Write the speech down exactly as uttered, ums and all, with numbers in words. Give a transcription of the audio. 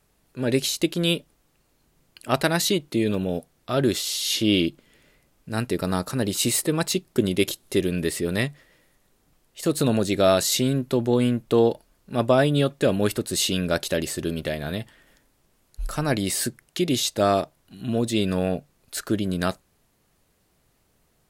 まあ歴史的に新しいっていうのもあるし、なんていうかな、かなりシステマチックにできてるんですよね。一つの文字が子音と母音と、まあ場合によってはもう一つ子音が来たりするみたいなね。かなりすっきりした文字の作りになっ